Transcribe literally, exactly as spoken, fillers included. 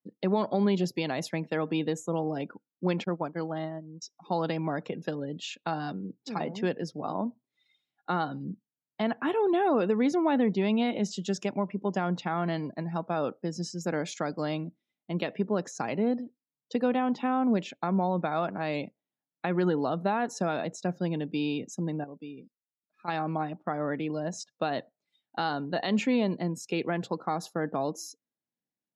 it won't only just be an ice rink. There will be this little like winter wonderland holiday market village um, tied mm-hmm. to it as well. Um, and I don't know, the reason why they're doing it is to just get more people downtown and, and help out businesses that are struggling and get people excited to go downtown, which I'm all about. And I, I really love that. So it's definitely going to be something that'll be high on my priority list. But um, the entry and, and skate rental costs for adults,